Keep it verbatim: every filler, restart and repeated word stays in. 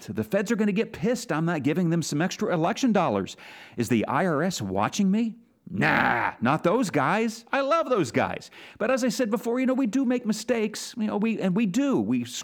The feds are going to get pissed I'm not giving them some extra election dollars. Is the I R S watching me? Nah, not those guys. I love those guys. But as I said before, you know, we do make mistakes. You know, we and we do. We